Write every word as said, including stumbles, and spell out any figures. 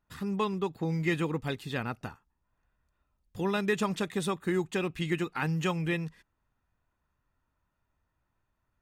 한 번도 공개적으로 밝히지 않았다. 폴란드에 정착해서 교육자로 비교적 안정된